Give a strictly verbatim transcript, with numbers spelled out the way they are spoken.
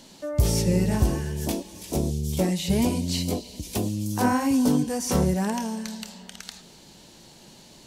Será que a gente ainda será?